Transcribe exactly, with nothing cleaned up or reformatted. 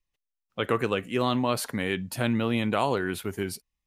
Like, okay, like Elon Musk made ten million dollars with his